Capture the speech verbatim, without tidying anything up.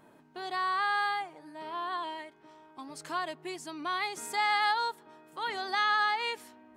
but I lied. Almost caught a piece of myself for your life.